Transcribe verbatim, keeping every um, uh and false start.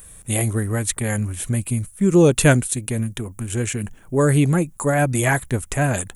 The angry Redskin was making futile attempts to get into a position where he might grab the active Ted.